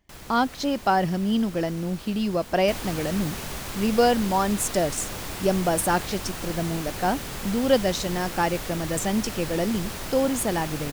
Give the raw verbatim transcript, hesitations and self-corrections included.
ಆಕ್ಷೇಪಾರ್ಹ ಮೀನುಗಳನ್ನು ಹಿಡಿಯುವ ಪ್ರಯತ್ನಗಳನ್ನು ರಿವರ್ ಮಾನ್ಸ್ಟರ್ಸ್ ಎಂಬ ಸಾಕ್ಷ್ಯಚಿತ್ರದ ಮೂಲಕ ದೂರದರ್ಶನ ಕಾರ್ಯಕ್ರಮದ ಸಂಚಿಕೆಗಳಲ್ಲಿ ತೋರಿಸಲಾಗಿದೆ.